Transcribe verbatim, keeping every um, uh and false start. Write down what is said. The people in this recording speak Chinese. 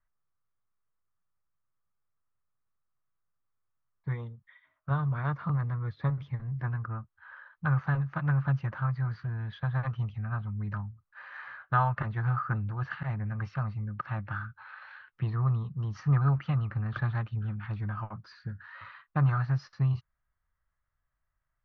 对，然后麻辣烫的那个酸甜的那个那个番番那个番茄汤就是酸酸甜甜的那种味道，然后感觉和很多菜的那个相性都不太搭。比如你你吃牛肉片，你可能酸酸甜甜的还觉得好吃，那你要是吃一